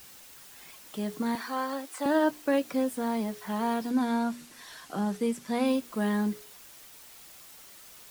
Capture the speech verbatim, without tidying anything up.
Give my heart a break, 'cause I have had enough of these playground